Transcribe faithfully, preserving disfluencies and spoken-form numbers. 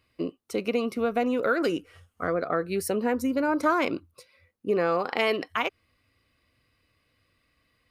to getting to a venue early, or I would argue sometimes even on time, you know, and I